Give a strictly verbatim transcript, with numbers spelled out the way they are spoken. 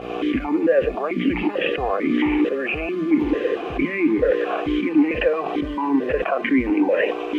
Um, that's a great success story. The regime behavior in NATO, um, the country anyway.